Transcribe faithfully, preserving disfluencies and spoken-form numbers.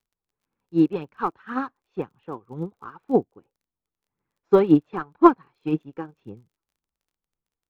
以便靠它享受荣华富贵，所以强迫他学习钢琴。